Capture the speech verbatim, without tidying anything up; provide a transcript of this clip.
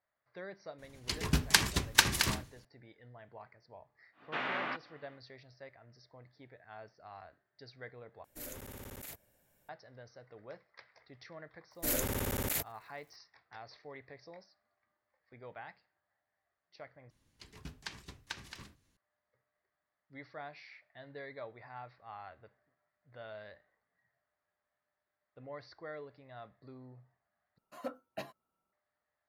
third submenu within the second sub that you want this to be inline block as well. For here, just for demonstration's sake, I'm just going to keep it as uh, just regular block. And then set the width to two hundred pixels, uh, height as forty pixels. If we go back, check things, refresh, and there you go. We have uh, the the the more square looking uh, blue